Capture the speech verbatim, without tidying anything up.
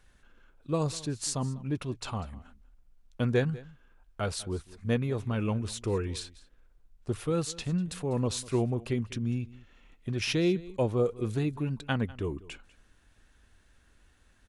lasted some little time, and then, as with many of my longer stories, the first hint for Nostromo came to me in the shape of a vagrant anecdote.